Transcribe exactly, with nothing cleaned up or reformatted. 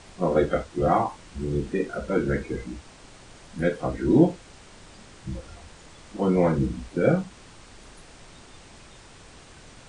Dans le répertoire, vous mettez à page d'accueil. Mettre à jour. Voilà. Prenons un éditeur.